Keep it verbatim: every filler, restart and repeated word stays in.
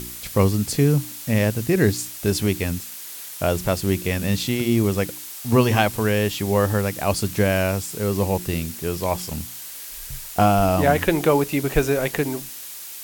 Frozen two at the theaters this weekend, uh, this past weekend, and she was like really hyped for it. She wore her like Elsa dress. It was a whole thing. It was awesome. Um, yeah, I couldn't go with you because I couldn't